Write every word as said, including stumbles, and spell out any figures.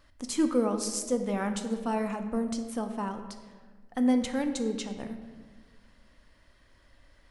The two girls stood there until the fire had burnt itself out, and then turned to each other.